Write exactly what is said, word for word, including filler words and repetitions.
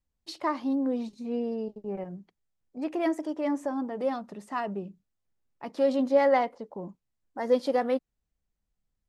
Os carrinhos de, de criança que criança anda dentro, sabe? Aqui hoje em dia é elétrico, mas antigamente